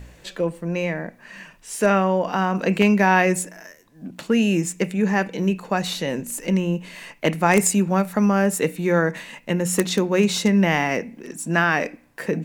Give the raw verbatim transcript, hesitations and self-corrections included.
Go from there. So um, again, guys, please, if you have any questions, any advice you want from us, if you're in a situation that is not